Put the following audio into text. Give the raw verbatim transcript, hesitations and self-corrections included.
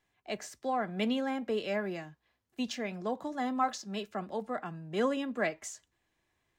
Explore Miniland Bay Area, featuring local landmarks made from over a million bricks.